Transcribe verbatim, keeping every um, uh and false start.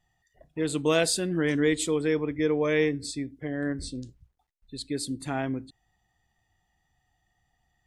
It was a blessing. Ray and Rachel was able to get away and see the parents and just get some time with